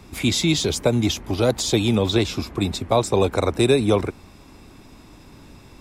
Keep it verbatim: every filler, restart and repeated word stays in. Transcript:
Els edificis estan disposats seguint els eixos principals de la carretera i el riu.